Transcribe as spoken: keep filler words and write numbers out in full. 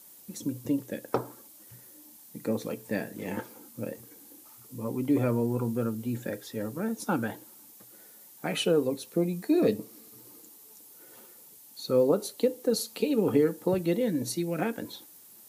Makes me think that it goes like that, yeah. But, but we do have a little bit of defects here, but it's not bad. Actually, it looks pretty good. So let's get this cable here, plug it in, and see what happens.